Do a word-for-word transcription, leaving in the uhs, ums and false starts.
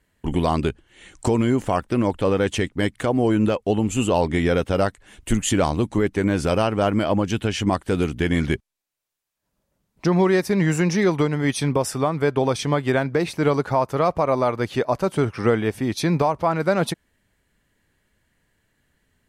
vurgulandı. Konuyu farklı noktalara çekmek, kamuoyunda olumsuz algı yaratarak Türk Silahlı Kuvvetleri'ne zarar verme amacı taşımaktadır denildi. Cumhuriyet'in yüzüncü yıl dönümü için basılan ve dolaşıma giren beş liralık hatıra paralardaki Atatürk rölyefi için darphaneden açık